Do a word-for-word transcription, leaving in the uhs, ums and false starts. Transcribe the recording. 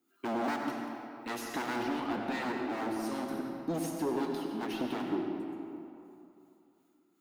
Le lac Escarrajon appelle au Centre historique de Chicago.